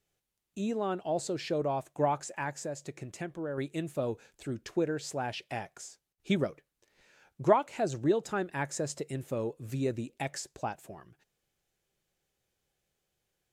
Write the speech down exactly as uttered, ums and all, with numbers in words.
Elon also showed off Grok's access to contemporary info through Twitter slash X. He wrote, Grok has real-time access to info via the X platform.